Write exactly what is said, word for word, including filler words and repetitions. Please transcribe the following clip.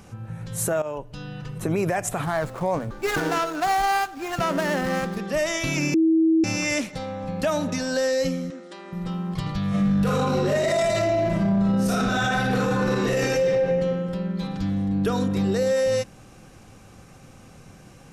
So, to me, that's the highest calling. Give our love, give our love today. Don't delay. Don't delay. Somebody don't delay. Don't delay.